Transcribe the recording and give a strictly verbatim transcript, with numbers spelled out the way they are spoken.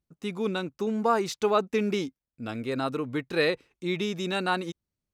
ಇವತ್ತಿಗೂ ನಂಗ್ ತುಂಬಾ ಇಷ್ಟವಾದ್ ತಿಂಡಿ. ನಂಗೇನಾದ್ರೂ ಬಿಟ್ರೆ ಇಡೀ ದಿನ ನಾನ್